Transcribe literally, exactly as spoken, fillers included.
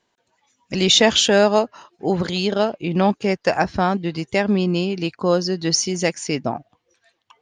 Les chercheurs ouvrirent une enquête afin de déterminer les causes de ces accidents.